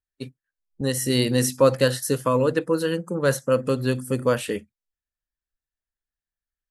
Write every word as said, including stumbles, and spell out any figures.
nesse, nesse podcast que você falou e depois a gente conversa para eu dizer o que foi que eu achei.